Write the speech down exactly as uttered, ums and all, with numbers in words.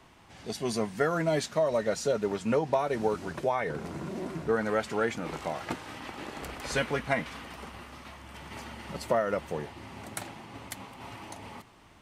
This was a very nice car, like I said. There was no body work required during the restoration of the car. Simply paint. Let's fire it up for you.